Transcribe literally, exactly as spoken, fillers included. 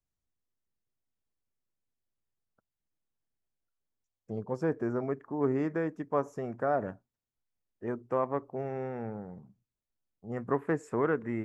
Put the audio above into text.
Sim, com certeza, muito corrida e tipo assim, cara, eu tava com minha professora de